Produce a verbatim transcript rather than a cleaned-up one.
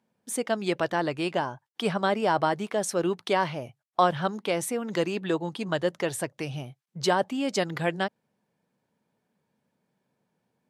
से कम ये पता लगेगा कि हमारी आबादी का स्वरूप क्या है और हम कैसे उन गरीब लोगों की मदद कर सकते हैं। जातीय जनगणना